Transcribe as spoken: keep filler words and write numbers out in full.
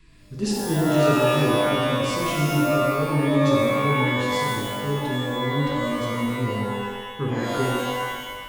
The disadvantages of the group are that the session group will all range in the coordinators of the fourteen or one times on the provide great